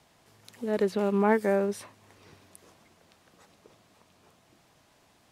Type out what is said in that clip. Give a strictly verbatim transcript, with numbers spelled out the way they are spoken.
That is one of Margot's.